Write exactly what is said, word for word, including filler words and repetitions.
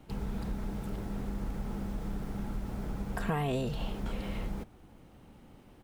ใคร